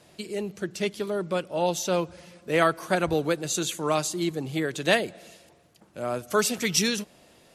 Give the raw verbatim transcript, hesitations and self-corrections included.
in particular, but also they are credible witnesses for us even here today. Uh, first century Jews